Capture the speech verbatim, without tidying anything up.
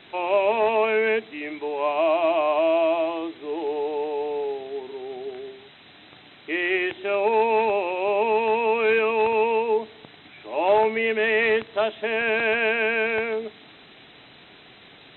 e timbo azoro che soio show mi messa